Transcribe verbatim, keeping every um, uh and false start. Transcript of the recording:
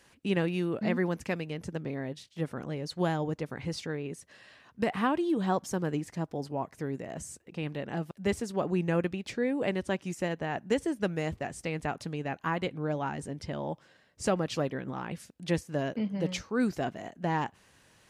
you know, you, mm-hmm. everyone's coming into the marriage differently as well with different histories. But how do you help some of these couples walk through this, Camden, of this is what we know to be true? And it's like you said, that this is the myth that stands out to me that I didn't realize until so much later in life, just the, mm-hmm. the truth of it, that